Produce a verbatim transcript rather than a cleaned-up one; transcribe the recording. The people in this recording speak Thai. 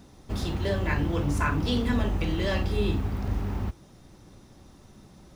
คิดเรื่องนั้นวนซ้ำยิ่งถ้ามันเป็นเรื่องที่